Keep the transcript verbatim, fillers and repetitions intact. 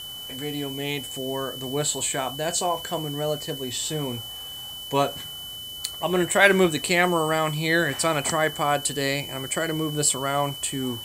a video made for the whistle shop. That's all coming relatively soon. But I'm going to try to move the camera around here. It's on a tripod today, and I'm going to try to move this around to